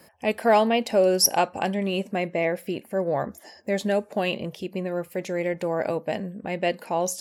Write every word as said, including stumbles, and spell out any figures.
I curl my toes up underneath my bare feet for warmth. There's no point in keeping the refrigerator door open. My bed calls